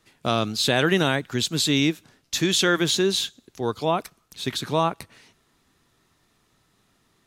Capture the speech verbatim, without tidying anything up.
Um, Saturday night, Christmas Eve, two services, four o'clock, six o'clock.